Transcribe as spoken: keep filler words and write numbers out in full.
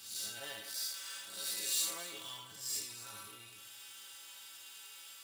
Alright. Let's get right on and see exactly